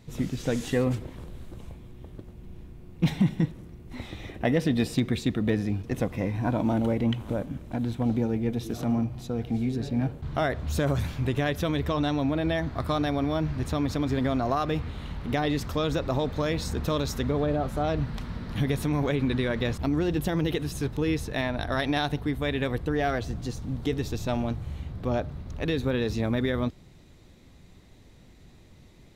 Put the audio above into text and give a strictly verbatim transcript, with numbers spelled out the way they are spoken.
So you're just like chilling. I guess they're just super, super busy. It's okay, I don't mind waiting, but I just want to be able to give this to someone so they can use this, you know? All right, so the guy told me to call nine one one in there. I'll call nine one one. They told me someone's gonna go in the lobby. The guy just closed up the whole place. They told us to go wait outside. I got some more waiting to do, I guess. I'm really determined to get this to the police, and right now I think we've waited over three hours to just give this to someone, but it is what it is, you know, maybe everyone's